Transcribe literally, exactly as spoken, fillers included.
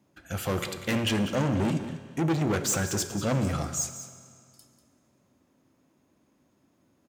Erfolgt Engine Only über die Website des Programmierers.